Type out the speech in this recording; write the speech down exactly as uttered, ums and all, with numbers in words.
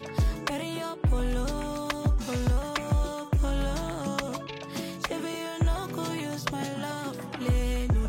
Better your polo, polo, polo. Baby, you know go use my love, play no